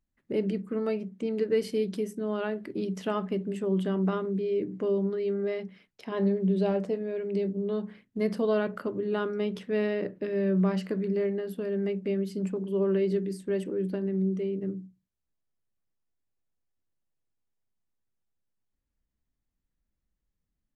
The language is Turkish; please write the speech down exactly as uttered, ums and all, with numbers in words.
Ve bir kuruma gittiğimde de şeyi kesin olarak itiraf etmiş olacağım. Ben bir bağımlıyım ve kendimi düzeltemiyorum diye bunu net olarak kabullenmek ve e, başka birilerine söylemek benim için çok zorlayıcı bir süreç. O yüzden emin değilim.